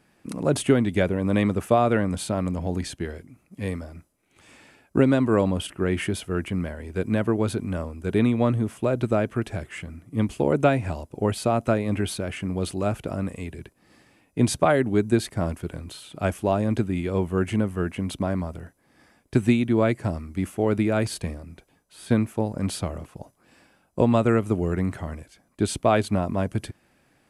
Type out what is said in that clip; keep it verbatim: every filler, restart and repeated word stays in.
Let's join together in the name of the Father, and the Son, and the Holy Spirit. Amen. Remember, O most gracious Virgin Mary, that never was it known that anyone who fled to thy protection, implored thy help, or sought thy intercession was left unaided. Inspired with this confidence, I fly unto thee, O Virgin of Virgins, my Mother. To thee do I come, before thee I stand, sinful and sorrowful. O Mother of the Word incarnate, despise not my petition.